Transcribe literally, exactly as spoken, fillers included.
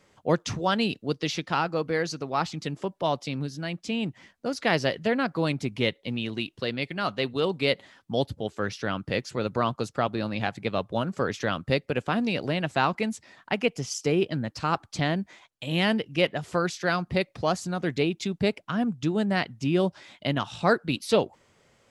or twenty with the Chicago Bears or the Washington football team, who's nineteen. Those guys, they're not going to get an elite playmaker. No, they will get multiple first round picks where the Broncos probably only have to give up one first round pick. But if I'm the Atlanta Falcons, I get to stay in the top ten and get a first round pick plus another day two pick. I'm doing that deal in a heartbeat. So